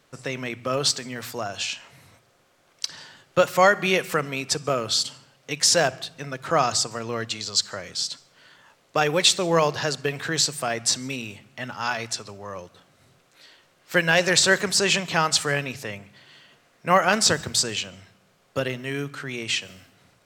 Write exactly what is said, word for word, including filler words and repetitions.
that they may boast in your flesh. But far be it from me to boast, except in the cross of our Lord Jesus Christ, by which the world has been crucified to me, and I to the world. For neither circumcision counts for anything, nor uncircumcision, but a new creation.